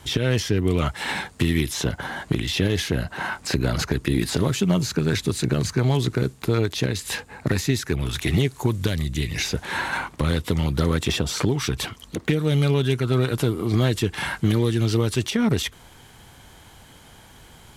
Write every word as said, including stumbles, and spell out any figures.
Величайшая была певица, величайшая цыганская певица. Вообще, надо сказать, что цыганская музыка – это часть российской музыки. Никуда не денешься. Поэтому давайте сейчас слушать. Первая мелодия, которая, это, знаете, мелодия называется «Чарочка».